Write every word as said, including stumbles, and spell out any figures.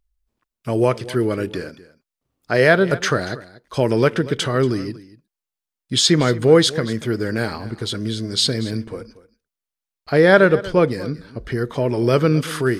I'll walk you through what I did. I added a track called Electric Guitar Lead. You see my voice coming through there now because I'm using the same input. I added a plugin up here called eleven Free.